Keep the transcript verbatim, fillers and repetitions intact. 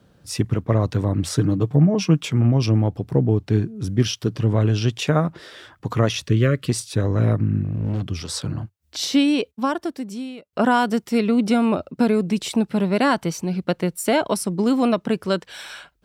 ці препарати вам сильно допоможуть, ми можемо попробувати збільшити тривалість життя, покращити якість, але не дуже сильно. Чи варто тоді радити людям періодично перевірятись на гепатит С, особливо, наприклад,